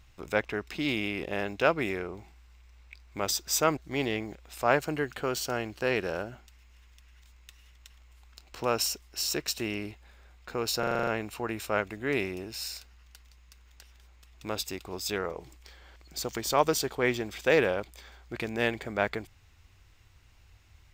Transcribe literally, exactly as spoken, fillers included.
vector p and w must sum, meaning five hundred cosine theta plus sixty cosine forty-five degrees must equal zero. So if we solve this equation for theta, we can then come back and